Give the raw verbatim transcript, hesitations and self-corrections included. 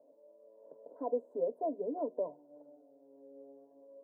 他的鞋子也有洞。